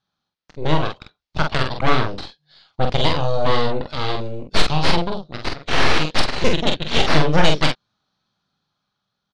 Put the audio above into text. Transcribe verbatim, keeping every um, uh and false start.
Merrick put that around with a little um, um, space symbol. And right